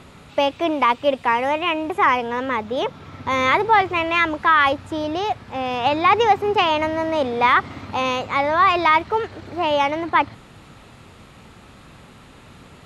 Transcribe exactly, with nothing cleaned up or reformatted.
Cake ഉണ്ടാക്കിയെടുക്കാൻ ഒരു രണ്ട് സാധനങ്ങൾ മതി. അതുപോലെ തന്നെ നമുക്ക് ആഴ്ചയിൽ എല്ലാ ദിവസവും ചെയ്യണമെന്നൊന്നുമില്ല, അഥവാ എല്ലാവർക്കും ചെയ്യാനൊന്നും പറ്റും.